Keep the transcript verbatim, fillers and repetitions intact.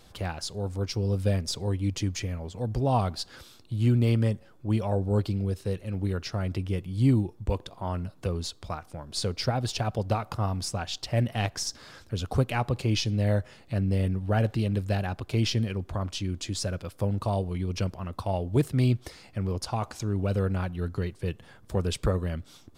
podcasts or virtual events or YouTube channels or blogs. You name it, we are working with it, and we are trying to get you booked on those platforms. So travis chappell dot com slash ten X. There's a quick application there, and then right at the end of that application, it'll prompt you to set up a phone call where you'll jump on a call with me, and we'll talk through whether or not you're a great fit for this program.